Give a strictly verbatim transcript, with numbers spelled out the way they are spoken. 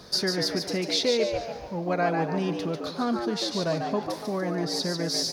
service would take shape, or what I would need to accomplish what I hoped for in this service.